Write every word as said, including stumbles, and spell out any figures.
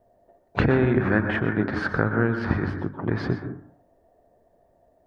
Kay eventually discovers his duplicity.